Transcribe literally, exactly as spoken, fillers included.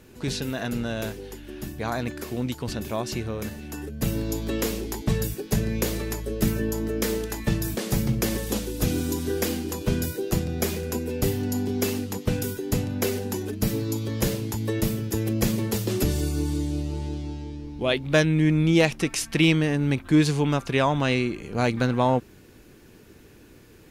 Kussen en uh, ja, eigenlijk gewoon die concentratie houden. Well, ik ben nu niet echt extreem in mijn keuze voor materiaal, maar well, ik ben er wel